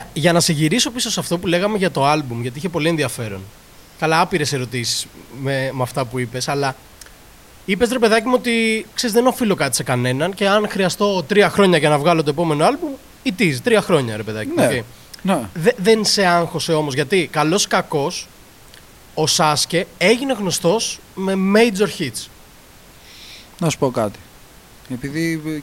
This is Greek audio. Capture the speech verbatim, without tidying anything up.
Για να σε γυρίσω πίσω σε αυτό που λέγαμε για το άλμπουμ, γιατί είχε πολύ ενδιαφέρον. Καλά, άπειρες ερωτήσεις με, με αυτά που είπες, αλλά είπες ρε παιδάκι μου ότι ξέρεις, δεν οφείλω κάτι σε κανέναν και αν χρειαστώ τρία χρόνια για να βγάλω το επόμενο άλμπουμ, it is, τρία χρόνια ρε παιδάκι μου. Ναι, okay. ναι. Δε, δεν σε άγχωσε όμως, γιατί καλός κακός ο Σάσκε έγινε γνωστός με major hits. Να σου πω κάτι. Επειδή